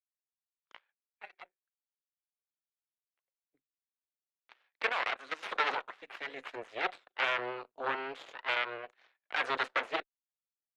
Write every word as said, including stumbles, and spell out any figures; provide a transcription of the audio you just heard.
Genau, also das ist sogar so offiziell lizenziert. Ähm, und ähm, also das basiert